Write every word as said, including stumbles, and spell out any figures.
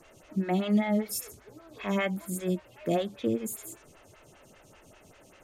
Manos Hadzidakis